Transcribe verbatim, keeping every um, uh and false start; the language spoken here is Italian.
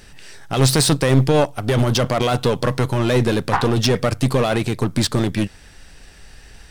Allo stesso tempo abbiamo già parlato proprio con lei delle patologie particolari che colpiscono i più